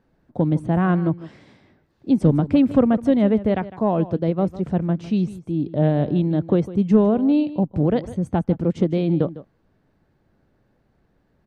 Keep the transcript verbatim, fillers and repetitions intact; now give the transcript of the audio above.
come saranno. Insomma, che informazioni avete raccolto dai vostri farmacisti eh, in questi giorni, oppure se state procedendo